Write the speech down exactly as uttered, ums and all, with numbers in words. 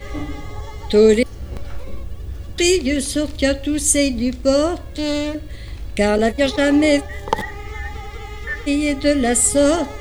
Tous les filles sortent à tous ces du porte, car la Vierge jamais prié de la sorte.